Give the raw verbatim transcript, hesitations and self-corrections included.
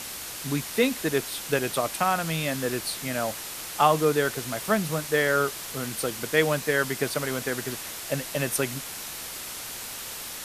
we think that it's that it's autonomy and that it's, you know, I'll go there because my friends went there, and it's like, but they went there because somebody went there because, and and it's like